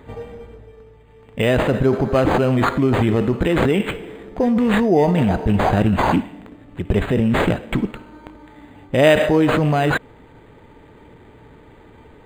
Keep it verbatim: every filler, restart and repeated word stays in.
Essa preocupação exclusiva do presente conduz o homem a pensar em si, de preferência a tudo. É, pois, o mais